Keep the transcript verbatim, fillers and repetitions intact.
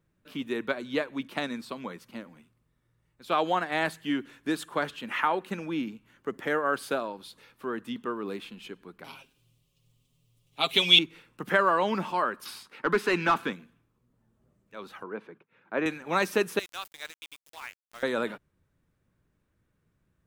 he did, but yet we can in some ways, can't we? And so I want to ask you this question. How can we prepare ourselves for a deeper relationship with God? How can we prepare our own hearts? Everybody say nothing. That was horrific. I didn't, when I said say nothing, I didn't mean quiet. Okay, like,